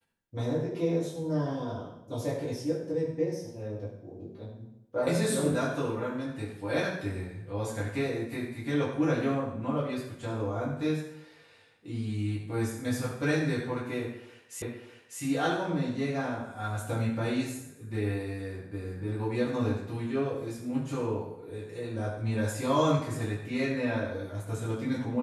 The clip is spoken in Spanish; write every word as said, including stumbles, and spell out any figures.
Imagínate que es una, o sea, creció tres veces la deuda pública. Ese es un Prácticamente, dato realmente fuerte, Oscar. Qué, qué, qué, qué locura. Yo no lo había escuchado antes y pues me sorprende porque si algo me llega hasta mi país de- de- del gobierno del tuyo, es mucho eh, eh, la admiración que se le tiene, a- hasta se lo tiene como